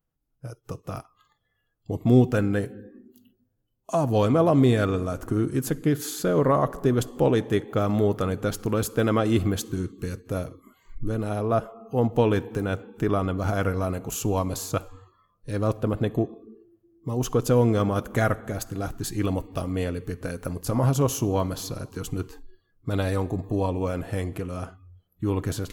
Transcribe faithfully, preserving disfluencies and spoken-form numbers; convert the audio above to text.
Tota, mutta muuten niin avoimella mielellä, että kyllä itsekin seuraa aktiivista politiikkaa ja muuta, niin tästä tulee sitten enemmän ihmistyyppi, että Venäjällä on poliittinen tilanne vähän erilainen kuin Suomessa. Ei välttämättä niin kuin, mä uskon, että se ongelma on, että kärkkäästi lähtisi ilmoittaa mielipiteitä, mutta samahan se on Suomessa, että jos nyt menee jonkun puolueen henkilöä julkisesti